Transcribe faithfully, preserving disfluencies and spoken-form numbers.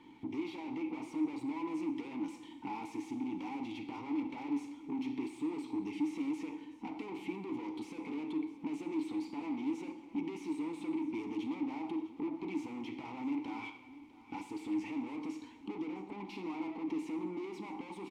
Desde a adequação das normas internas, a acessibilidade de parlamentares ou de pessoas com deficiência, até o fim do voto secreto nas eleições para a mesa e decisões sobre perda de mandato ou prisão de parlamentar. As sessões remotas poderão continuar acontecendo mesmo após o